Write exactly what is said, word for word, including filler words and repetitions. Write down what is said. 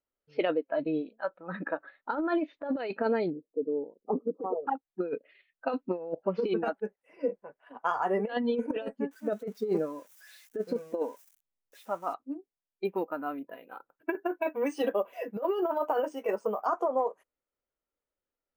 調べたり、あとなんか、あんまりスタバ行かないんですけど、カッはい。プカップを欲しいな。あ、あれね。何人フラチフラペチーノ。で、ちょっと、スタバ行こうかなみたいな。むしろ飲むのも楽しいけど、その後の